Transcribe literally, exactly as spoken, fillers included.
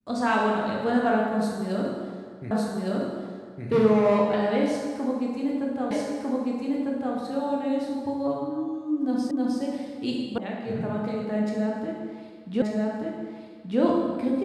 O sea, bueno, es bueno para el consumidor, Mm, consumidor, ujú. pero a la vez como que tiene tanta como que tiene tantas opciones, un poco, mm, no sé, no sé. Y ya que Ujú. estaba que estaba en Chile antes, yo Chile antes, yo creo que